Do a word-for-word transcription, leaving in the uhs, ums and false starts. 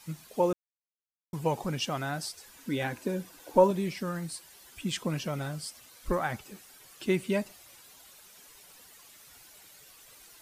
quality واکنشان است reactive quality assurance پیش‌کنشان است proactive کیفیت